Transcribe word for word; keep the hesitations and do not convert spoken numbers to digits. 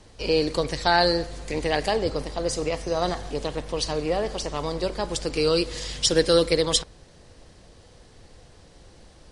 El concejal, teniente de alcalde y concejal de Seguridad Ciudadana y otras responsabilidades, José Ramón Llorca, puesto que hoy, sobre todo, queremos